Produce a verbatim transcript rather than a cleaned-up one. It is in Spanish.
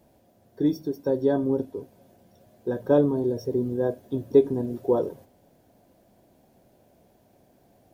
Cristo está ya muerto, la calma y la serenidad impregnan el cuadro.